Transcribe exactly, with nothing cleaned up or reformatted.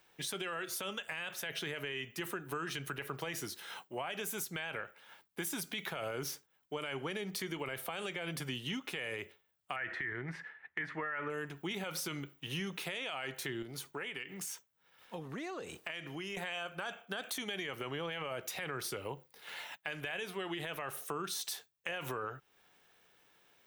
So there are some apps actually have a different version for different places. Why does this matter? This is because when I went into the, when I finally got into the U K iTunes, is where I learned we have some U K iTunes ratings. Oh, really? And we have not not too many of them. We only have about ten or so. And that is where we have our first ever